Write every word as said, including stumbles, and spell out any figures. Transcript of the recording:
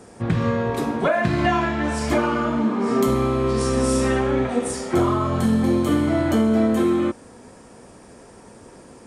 When darkness comes, just assume it's gone.